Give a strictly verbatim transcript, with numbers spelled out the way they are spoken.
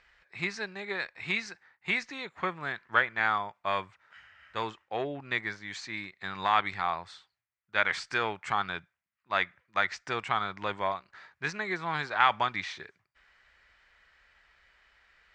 He's a nigga. He's he's the equivalent right now of those old niggas you see in Lobby House that are still trying to like like still trying to live on. This nigga's on his Al Bundy shit.